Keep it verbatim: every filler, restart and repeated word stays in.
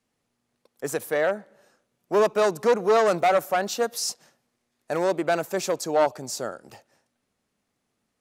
Is it fair? Will it build goodwill and better friendships? And will it be beneficial to all concerned?